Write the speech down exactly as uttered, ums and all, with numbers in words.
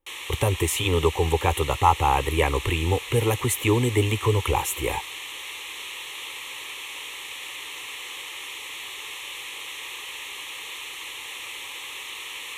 importante sinodo convocato da Papa Adriano primo per la questione dell'iconoclastia.